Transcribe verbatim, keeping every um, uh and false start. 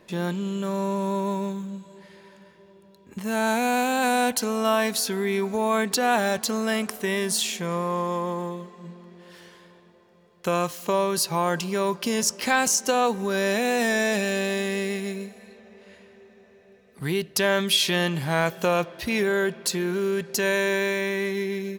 should know that life's reward at length is shown. The foe's hard yoke is cast away. Redemption hath appeared today.